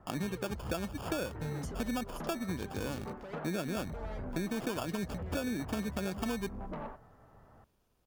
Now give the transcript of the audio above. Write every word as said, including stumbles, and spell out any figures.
완성 됐다고 주장을 했어요. 하지만 팍다기는 됐어요. 왜냐하면 전성시험 완성 직전인 이천십사 년 삼월부터